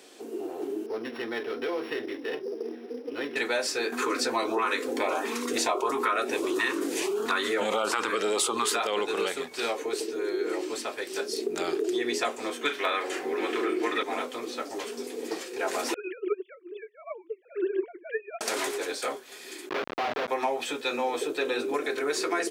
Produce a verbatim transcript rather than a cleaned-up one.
Condiții meteo deosebite, noi trebuia să forțăm mai mult la recuperare. Mi s-a părut că arată bine, dar ei au... În realitate, pe dedesubt nu stăteau da, lucrurile. Au fost, au fost afectați. Da. Mie mi s-a cunoscut, la următorul zbor de maraton, s-a cunoscut treaba asta. Asta mă interesau. Până la opt sute nouă sute le zbor, că trebuie să mai